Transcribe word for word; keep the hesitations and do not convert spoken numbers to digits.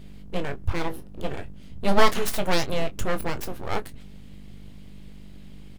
you know, part of, you know, your work has to grant you twelve months of work.